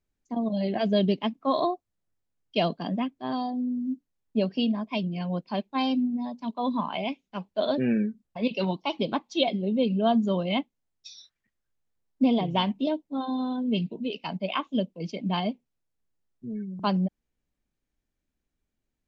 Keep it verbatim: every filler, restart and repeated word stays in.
xong rồi bao giờ được ăn cỗ, kiểu cảm giác ờ, nhiều khi nó thành ờ, một thói quen ờ, trong câu hỏi ấy, gặp gỡ Ừ. nó như kiểu một cách để bắt chuyện với mình luôn rồi ấy, nên Ừ. là gián tiếp ờ, mình cũng bị cảm thấy áp lực về chuyện đấy. Ừ. Còn